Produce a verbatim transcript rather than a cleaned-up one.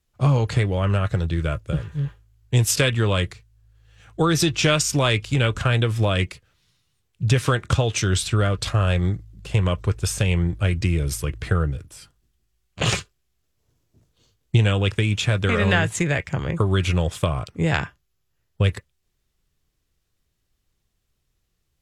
oh, okay, well, I'm not going to do that then. Mm-hmm. Instead, you're like, or is it just like, you know, kind of like different cultures throughout time came up with the same ideas, like pyramids? You know, like they each had their I did own not see that coming. Original thought. Yeah. Like,